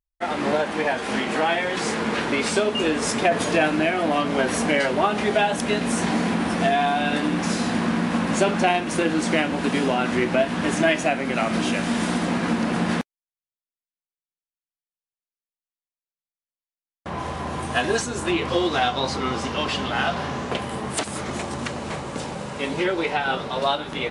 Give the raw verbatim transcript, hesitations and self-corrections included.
On the left we have three dryers. The soap is kept down there along with spare laundry baskets, and sometimes there's a scramble to do laundry, but it's nice having it on the ship. And this is the O Lab, also known as the Ocean Lab. In here we have a lot of the